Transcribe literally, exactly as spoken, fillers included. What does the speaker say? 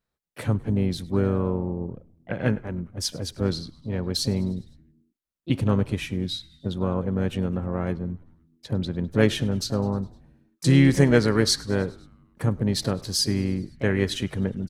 companies will, and, and I, I suppose, you know, we're seeing economic issues as well emerging on the horizon in terms of inflation and so on. Do you think there's a risk that companies start to see their E S G commitments